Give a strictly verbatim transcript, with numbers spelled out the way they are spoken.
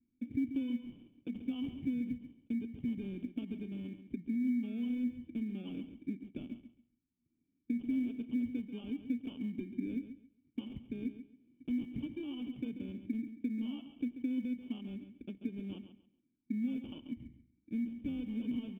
People exhausted and depleted by the demand to do more and more each day. We've seen that the pace of life has gotten busier, faster, and that technological advancements did not fulfill their promise of giving us more time. Instead, we have